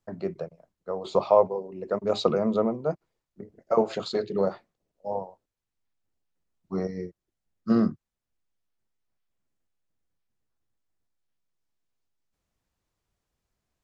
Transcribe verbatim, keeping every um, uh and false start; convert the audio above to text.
جدا يعني جو الصحابة واللي كان بيحصل أيام زمان ده بيفرق أوي في شخصية الواحد. اه. و مم.